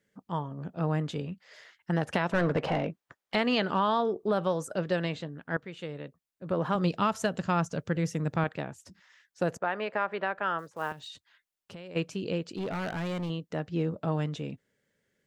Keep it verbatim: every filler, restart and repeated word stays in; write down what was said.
Ong, O N G. And that's Catherine with a K. Any and all levels of donation are appreciated. It will help me offset the cost of producing the podcast. So that's buymeacoffee.com slash K A T H E R I N E W O N G.